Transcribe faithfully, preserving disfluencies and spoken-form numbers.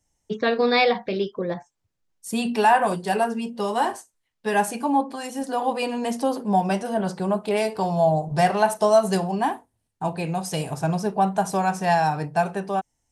¿Visto alguna de las películas? Sí, claro, ya las vi todas, pero así como tú dices, luego vienen estos momentos en los que uno quiere como verlas todas de una, aunque no sé, o sea, no sé cuántas horas sea aventarte todas.